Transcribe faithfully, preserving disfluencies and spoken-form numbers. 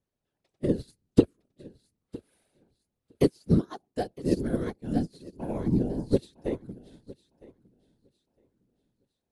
is different. It's not that it's America that's more holistic.